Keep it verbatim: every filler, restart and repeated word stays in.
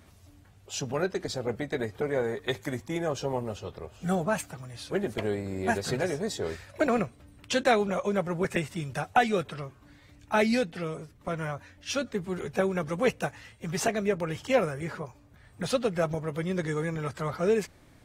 Suponete que se repite la historia de ¿es Cristina o somos nosotros? No, basta con eso. Bueno, pero ¿y basta el escenario es ese hoy? Bueno, bueno, yo te hago una, una propuesta distinta. Hay otro, hay otro panorama. Yo te, te hago una propuesta. Empezá a cambiar por la izquierda, viejo. Nosotros te estamos proponiendo que gobiernen los trabajadores.